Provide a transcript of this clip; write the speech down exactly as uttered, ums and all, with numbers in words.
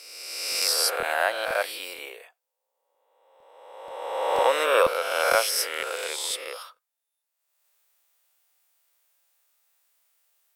Архиерея. Он имел, как мне кажется, некоторый успех.